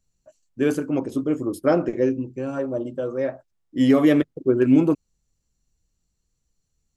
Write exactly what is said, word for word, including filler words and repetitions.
debe ser como que súper frustrante, que es como que, ay, maldita sea. Y obviamente, pues el mundo